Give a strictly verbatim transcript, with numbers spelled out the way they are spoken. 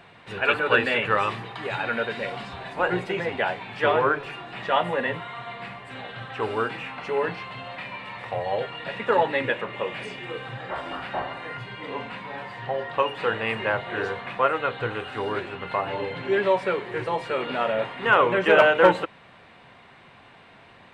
I don't know their names. Drum? Yeah, I don't know their names. What? Who's the main guy? John, George. John Lennon. George. George. Paul. I think they're all named after popes. All popes are named after. Well, I don't know if there's a George in the Bible. There's also there's also not a. No, there's uh, not a there's.